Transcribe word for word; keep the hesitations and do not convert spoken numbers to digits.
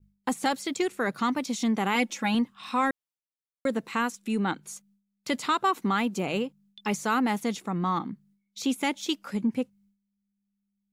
a substitute for a competition that I had trained hard for the past few months. To top off my day, I saw a message from Mom. She said she couldn't pick